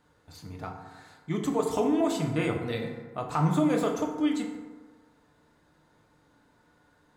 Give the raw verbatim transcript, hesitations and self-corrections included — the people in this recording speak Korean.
습니다. 유튜버 성모 씨인데요. 네. 아, 방송에서 촛불 집